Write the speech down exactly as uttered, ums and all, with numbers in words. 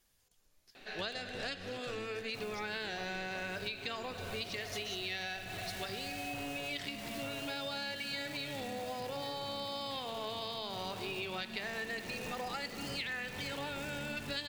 ولم أكن بدعائك رب شقيا وإني خفت الموالي من ورائي وكانت امرأتي عاقرا